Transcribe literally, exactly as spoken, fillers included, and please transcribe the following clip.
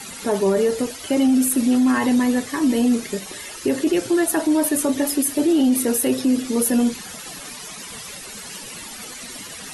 agora e eu tô querendo seguir uma área mais acadêmica. E eu queria conversar com você sobre a sua experiência. Eu sei que você não